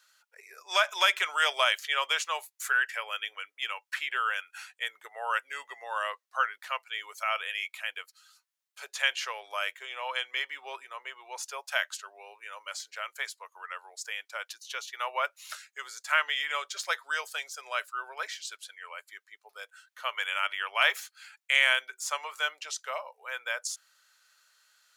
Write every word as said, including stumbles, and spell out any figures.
like in real life, you know, there's no fairy tale ending when, you know, Peter and, and Gamora, new Gamora parted company without any kind of potential, like, you know, and maybe we'll, you know, maybe we'll still text or we'll, you know, message on Facebook or whatever. We'll stay in touch. It's just, you know what, it was a time of, you know, just like real things in life, real relationships in your life. You have people that come in and out of your life, and some of them just go, and that's